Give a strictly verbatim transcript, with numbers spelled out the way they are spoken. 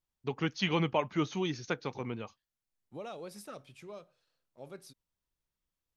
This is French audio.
Donc le tigre ne parle plus aux souris, c'est ça que tu es en train de me dire. Voilà, ouais, c'est ça. Puis tu vois, en fait,